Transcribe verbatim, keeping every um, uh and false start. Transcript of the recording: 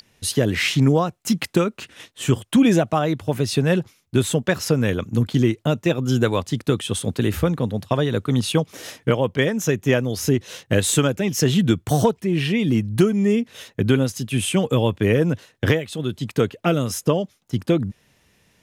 social chinois TikTok sur tous les appareils professionnels de son personnel. Donc il est interdit d'avoir TikTok sur son téléphone quand on travaille à la Commission européenne. Ça a été annoncé ce matin. Il s'agit de protéger les données de l'institution européenne. Réaction de TikTok à l'instant. TikTok